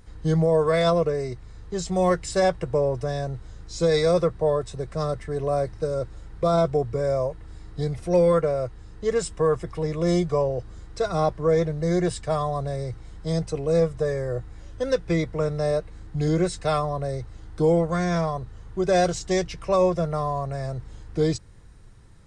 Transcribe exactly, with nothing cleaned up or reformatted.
immorality is more acceptable than, say, other parts of the country like the Bible Belt. In Florida, it is perfectly legal to operate a nudist colony and to live there. And the people in that nudist colony go around without a stitch of clothing on, and they